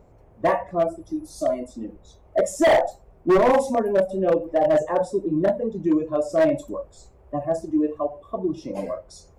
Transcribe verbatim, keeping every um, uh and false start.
That constitutes science news. Except, we're all smart enough to know that that has absolutely nothing to do with how science works. That has to do with how publishing works.